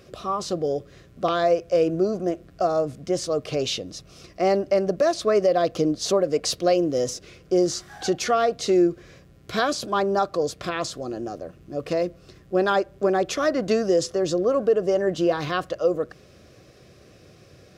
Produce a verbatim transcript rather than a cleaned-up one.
possible by a movement of dislocations. And, and the best way that I can sort of explain this is to try to pass my knuckles past one another, okay? When I, when I try to do this, there's a little bit of energy I have to overcome.